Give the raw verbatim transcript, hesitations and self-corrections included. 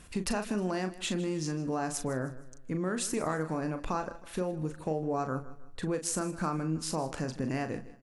To toughen lamp chimneys and glassware, immerse the article in a pot filled with cold water, to which some common salt has been added.